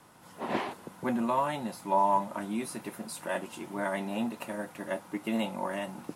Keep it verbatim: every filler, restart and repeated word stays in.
When the line is long, I use a different strategy where I name the character at beginning or end.